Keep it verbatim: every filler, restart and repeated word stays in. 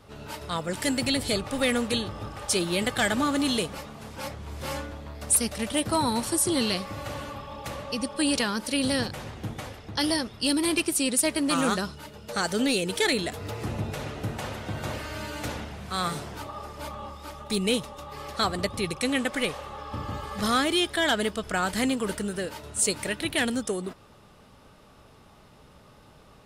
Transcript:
അവൾക്ക് എന്തെങ്കിലും ഹെൽപ്പ് വേണമെങ്കിൽ ചെയ്യേണ്ട കടമ അവനില്ലേ? സെക്രട്ടറി ഒക്കെ ഓഫീസിലല്ലേ? ഇതിപ്പോ ഈ രാത്രിയില് അല്ല, യമനാന്റിക്ക് സീരിയസ് ആയിട്ട് എന്തെങ്കിലും ഉണ്ടോ? അതൊന്നും എനിക്കറിയില്ല. ആ പിന്നെ അവന്റെ തിടുക്കം കണ്ടപ്പോഴേ ഭാര്യയേക്കാൾ അവനിപ്പോ പ്രാധാന്യം കൊടുക്കുന്നത് സെക്രട്ടറിക്കാണെന്ന് തോന്നും.